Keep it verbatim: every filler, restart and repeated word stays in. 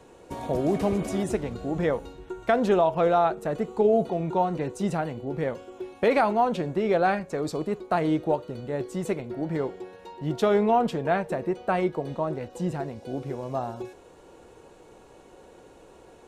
普通知識型股票，跟住落去啦，就係啲高槓桿嘅資產型股票。比較安全啲嘅咧，就要數啲帝國型嘅知識型股票，而最安全咧就係啲低槓桿嘅資產型股票啊嘛。